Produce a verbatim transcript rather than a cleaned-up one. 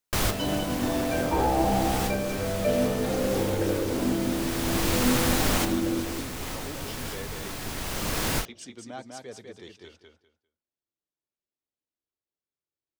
Bemerkenswerte Gedichte.